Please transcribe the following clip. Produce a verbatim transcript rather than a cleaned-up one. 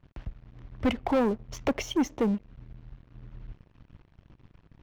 Приколы с таксистами.